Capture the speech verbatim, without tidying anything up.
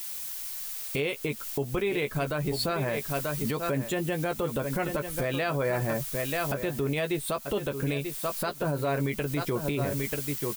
ਇਹ ਇੱਕ ਉੱਭਰੀ ਰੇਖਾ ਦਾ ਹਿੱਸਾ ਹੈ ਜੋ ਕੰਚਨਜੰਗਾ ਤੋਂ ਦੱਖਣ ਤੱਕ ਫੈਲਿਆ ਹੋਇਆ ਹੈ ਅਤੇ ਦੁਨੀਆ ਦੀ ਸਭ ਤੋਂ ਦੱਖਣੀ ਸੱਤ ਹਜ਼ਾਰ ਮੀਟਰ ਦੀ ਚੋਟੀ ਹੈ।